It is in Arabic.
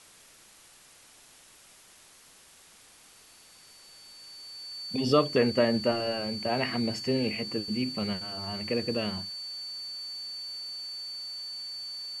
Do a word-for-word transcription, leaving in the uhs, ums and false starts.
بالظبط. انت انت انت انا حمستني الحته دي، فانا انا كده كده